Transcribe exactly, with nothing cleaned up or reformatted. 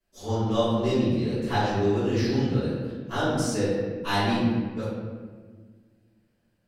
حناق نمیگیره، تجربه نشون داده هم سید علی به